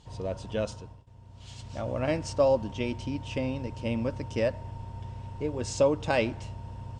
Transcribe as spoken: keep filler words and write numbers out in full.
So that's adjusted. Now when I installed the J T chain that came with the kit, it was so tight